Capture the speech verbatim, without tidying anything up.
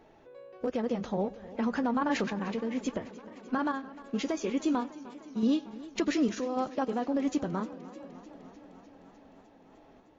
我点了点头，然后看到妈妈手上拿着个日记本。妈妈，你是在写日记吗？咦，这不是你说要给外公的日记本吗？